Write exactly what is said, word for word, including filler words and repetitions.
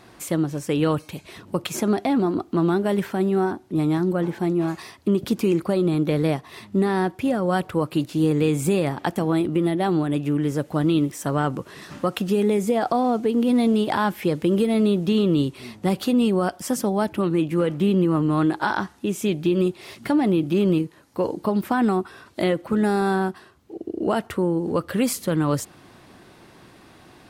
Sema sasa yote wakisema eh mama, mamangu alifanywa, nyanyangu alifanywa, ni kitu ilikuwa inaendelea. Na pia watu wakijielezea, hata binadamu wanajiuliza kwa nini, sababu wakijielezea oh pengine ni afya, pengine ni dini, lakini wa, sasa watu wamejua dini, wameona ah hii si dini. Kama ni dini, kwa, kwa mfano eh, kuna watu wa Kristo na